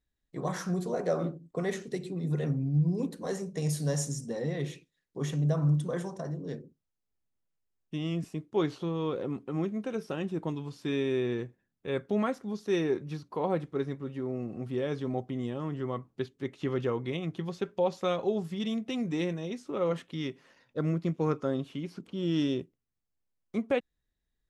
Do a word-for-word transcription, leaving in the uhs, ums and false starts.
Eu acho muito legal. E quando eu escutei que o livro é muito mais intenso nessas ideias, poxa, me dá muito mais vontade de ler. Sim, sim. Pô, isso é, é muito interessante quando você. É, por mais que você discorde, por exemplo, de um, um viés, de uma opinião, de uma perspectiva de alguém, que você possa ouvir e entender, né? Isso eu acho que é muito importante. Isso que impede.